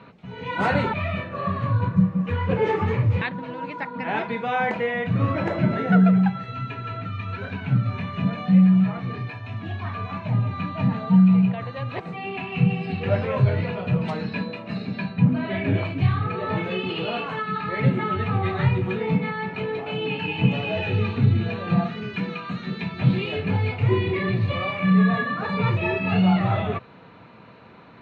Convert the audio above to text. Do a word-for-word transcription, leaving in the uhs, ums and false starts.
happy birthday to